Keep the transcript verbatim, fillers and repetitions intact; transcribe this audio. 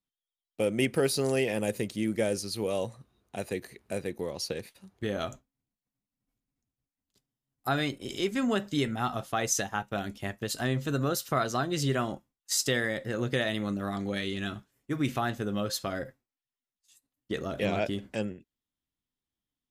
But me personally, and I think you guys as well, I think I think we're all safe. Yeah. I mean, even with the amount of fights that happen on campus, I mean, for the most part, as long as you don't stare at, look at anyone the wrong way, you know, you'll be fine for the most part. Get lucky. Yeah, and